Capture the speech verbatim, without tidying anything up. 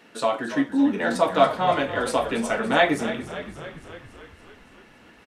Airsoft Retreat, Bootleg, and Airsoft dot com, and Airsoft Insider Magazine.